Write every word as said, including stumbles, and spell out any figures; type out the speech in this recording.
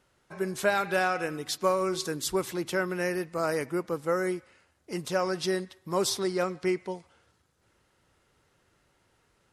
Been found out and exposed and swiftly terminated by a group of very intelligent, mostly young people.